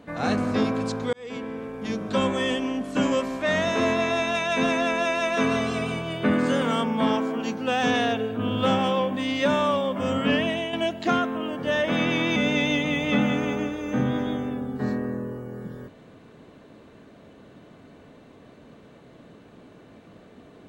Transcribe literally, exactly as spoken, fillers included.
I think it's great you're going through a phase, and I'm awfully glad it'll all be over in a couple of days.